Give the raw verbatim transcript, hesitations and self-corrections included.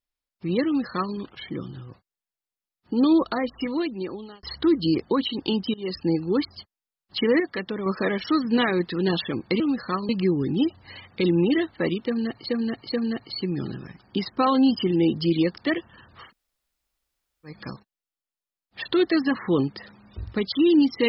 Веру Михайловну Шленову. Ну, а сегодня у нас в студии очень интересный гость, человек, которого хорошо знают в нашем регионе, Эльмира Фаритовна Семенова, исполнительный директор Байкал. Что это за фонд? По чьей инициативе